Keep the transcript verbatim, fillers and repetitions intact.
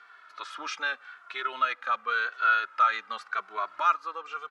To słuszny kierunek, aby ta jednostka była bardzo dobrze wyposażona.